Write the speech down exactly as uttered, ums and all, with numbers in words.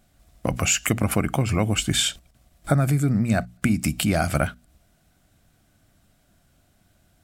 όπως και ο προφορικός λόγος της, αναδίδουν μια ποιητική άβρα.